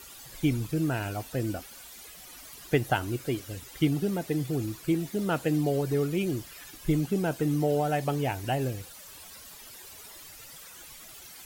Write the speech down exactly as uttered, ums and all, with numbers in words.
พิมพ์ขึ้นมาแล้วเป็นแบบเป็นสามมิติเลยพิมพ์ขึ้นมาเป็นหุ่นพิมพ์ขึ้นมาเป็นโมเดลลิ่งพิมพ์ขึ้นมาเป็นโมอะไรบางอย่างได้เลย